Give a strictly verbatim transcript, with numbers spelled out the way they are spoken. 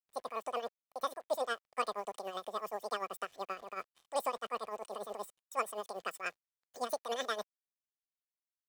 Sitten korostuu tämmöinen itse asiassa kysyntä korkeakoulututkinnoille, että se osuus ikäluokasta, joka, joka tulisi suorittaa korkeakoulututkinto, niin sen tulisi Suomessa myöskin kasvaa. Ja sitten me nähdään, että